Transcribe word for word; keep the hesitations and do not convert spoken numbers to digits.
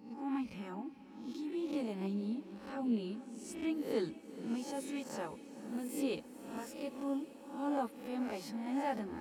मायथाइयाव गिबि गेलेनायनि थावनि स्प्रिंफील्ड, मैसाचुसेट्सआव मोनसे बास्केटबल हल अफ फेम गायसननाय जादोंमोन।